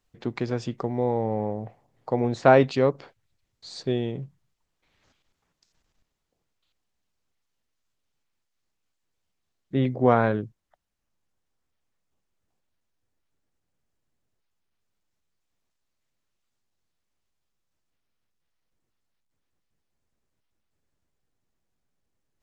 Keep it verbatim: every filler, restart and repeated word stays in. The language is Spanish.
Tú que es así como, como un side job. Sí, igual.